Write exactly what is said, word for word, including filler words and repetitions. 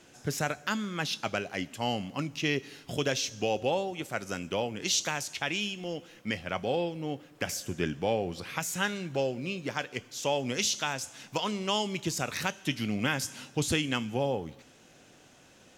پسر عمش ابوالایتام، آن که خودش بابای فرزندان عشق است، کریم و مهربان و دست و دلباز. حسن بانی هر احسان و عشق است و آن نامی که سرخط جنون است. حسینم وای